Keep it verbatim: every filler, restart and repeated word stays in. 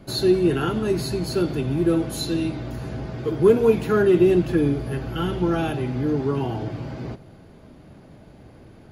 See, and I may see something you don't see, but when we turn it into an I'm right and you're wrong,